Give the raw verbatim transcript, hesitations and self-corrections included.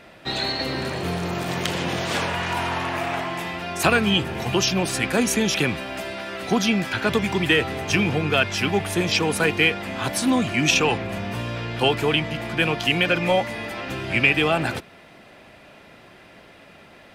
さらに今年の世界選手権個人高飛び込みで純本が中国選手を抑えて初の優勝。東京オリンピックでの金メダルも夢ではなく